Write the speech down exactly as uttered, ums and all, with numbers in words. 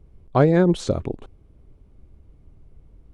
I am settled.